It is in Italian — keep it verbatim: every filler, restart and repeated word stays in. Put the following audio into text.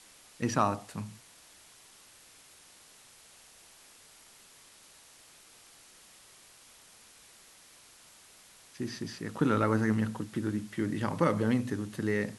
Esatto. Sì, sì, sì, e quella è la cosa che mi ha colpito di più, diciamo. Poi ovviamente tutte le,